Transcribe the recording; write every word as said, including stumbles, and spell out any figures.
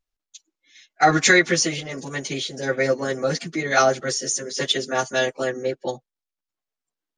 Arbitrary precision implementations are available in most computer algebra systems such as Mathematical and Maple.